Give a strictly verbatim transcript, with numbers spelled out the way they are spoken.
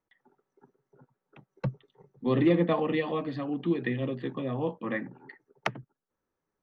Gorriak eta gorriagoak ezagutu eta igarotzeko dago oraindik.